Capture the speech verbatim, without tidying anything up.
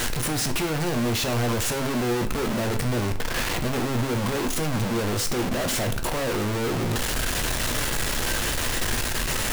If we secure him, we shall have a favorable report by the committee, and it will be a great thing to be able to state that fact quietly, where it will